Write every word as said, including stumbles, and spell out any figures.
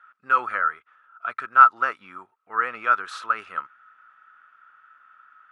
No, Harry, I could not let you or any others slay him.